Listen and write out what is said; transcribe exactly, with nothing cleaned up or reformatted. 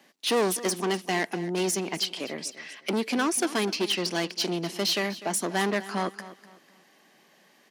Jules is one of their amazing educators, and you can also find teachers like Janina Fisher, Bessel van der Kolk,